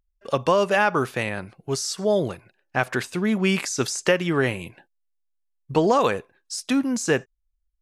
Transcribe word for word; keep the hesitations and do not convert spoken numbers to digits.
above Aberfan was swollen after three weeks of steady rain. Below it, students at